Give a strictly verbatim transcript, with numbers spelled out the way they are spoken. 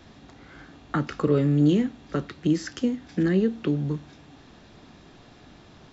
открой мне подписки на ютуб